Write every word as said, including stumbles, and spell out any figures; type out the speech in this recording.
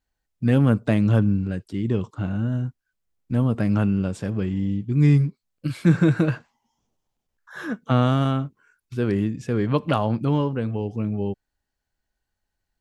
Nếu mà tàng hình là chỉ được hả? Nếu mà tàng hình là sẽ bị đứng yên. Ờ, sẽ bị sẽ bị bất động đúng không? Ràng buộc, ràng buộc.